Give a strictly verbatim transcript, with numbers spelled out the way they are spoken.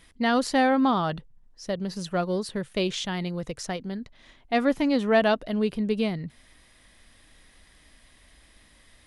"Now, Sarah Maud," said Missus Ruggles, her face shining with excitement, "everything is read up and we can begin."